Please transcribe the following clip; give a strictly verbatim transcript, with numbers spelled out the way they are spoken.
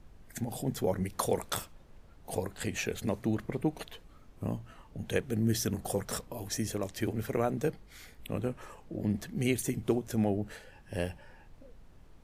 zu machen, und zwar mit Kork. Kork ist ein Naturprodukt. Ja, und dort müssen wir Kork als Isolation verwenden. Oder? Und wir sind dort mal äh,